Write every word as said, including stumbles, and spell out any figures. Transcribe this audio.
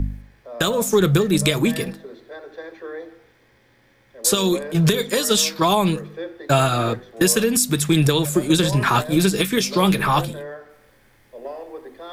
Bellerfruit abilities get weakened. So there is a strong uh, dissidence between Devil Fruit users and Haki users if you're strong in Haki.